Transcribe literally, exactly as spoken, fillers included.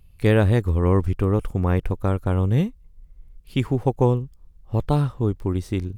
একেৰাহে ঘৰৰ ভিতৰত সোমাই থকাৰ কাৰণে শিশুসকল হতাশ হৈ পৰিছিল।